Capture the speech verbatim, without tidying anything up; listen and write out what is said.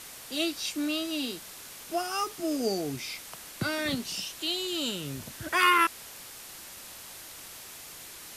It's me, Bubbles. On Steam. Ah!